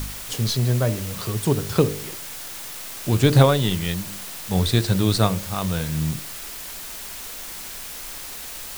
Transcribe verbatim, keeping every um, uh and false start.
纯新生代演员合作的特点？我觉得台湾演员某些程度上，他们